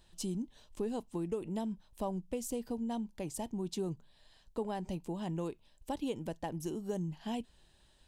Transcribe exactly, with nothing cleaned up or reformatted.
chín. Phối hợp với đội năm phòng P C không năm Cảnh sát môi trường. Công an thành phố Hà Nội phát hiện và tạm giữ gần hai